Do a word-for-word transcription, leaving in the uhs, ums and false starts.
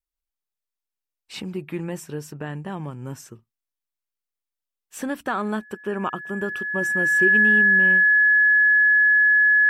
Şimdi gülme sırası bende ama nasıl? Sınıfta anlattıklarımı aklında tutmasına sevineyim mi?